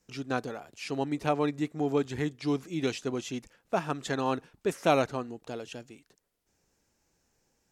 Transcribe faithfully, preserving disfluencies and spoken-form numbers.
وجود ندارد. شما می توانید یک مواجهه جزئی داشته باشید و همچنان به سرطان مبتلا شوید.